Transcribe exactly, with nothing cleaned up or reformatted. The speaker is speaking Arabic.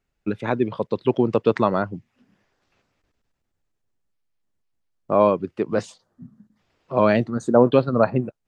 ولا في حد بيخطط لكم وانت بتطلع معاهم؟ اه بت... بس اه يعني انت بس لو انتوا مثلا رايحين